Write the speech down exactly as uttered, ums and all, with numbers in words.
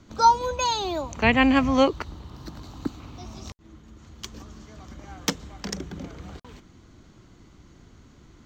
Go down. Go down and have a look.